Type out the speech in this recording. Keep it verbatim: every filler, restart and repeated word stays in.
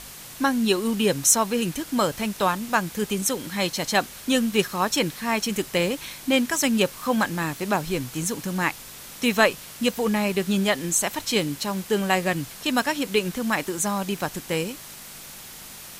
Mang nhiều ưu điểm so với hình thức mở thanh toán bằng thư tín dụng hay trả chậm, nhưng vì khó triển khai trên thực tế nên các doanh nghiệp không mặn mà với bảo hiểm tín dụng thương mại. Tuy vậy, nghiệp vụ này được nhìn nhận sẽ phát triển trong tương lai gần khi mà các hiệp định thương mại tự do đi vào thực tế.